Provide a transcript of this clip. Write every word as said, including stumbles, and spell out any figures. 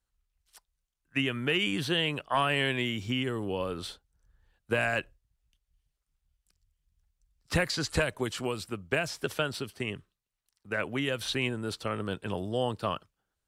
the amazing irony here was that Texas Tech, which was the best defensive team that we have seen in this tournament in a long time,